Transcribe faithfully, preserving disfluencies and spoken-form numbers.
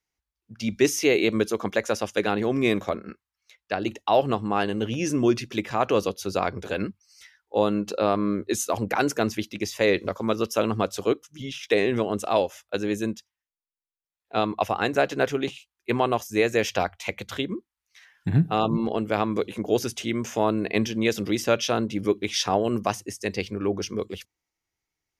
die bisher eben mit so komplexer Software gar nicht umgehen konnten. Da liegt auch nochmal ein riesen Multiplikator sozusagen drin und ähm, ist auch ein ganz, ganz wichtiges Feld. Und da kommen wir sozusagen nochmal zurück, wie stellen wir uns auf? Also wir sind ähm, auf der einen Seite natürlich immer noch sehr, sehr stark tech-getrieben. Mhm. Ähm, und wir haben wirklich ein großes Team von Engineers und Researchern, die wirklich schauen, was ist denn technologisch möglich.